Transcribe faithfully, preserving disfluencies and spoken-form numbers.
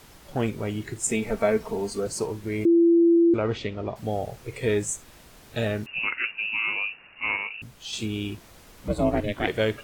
point where you could see her vocals were sort of really flourishing a lot more, because um, she was already a great vocalist.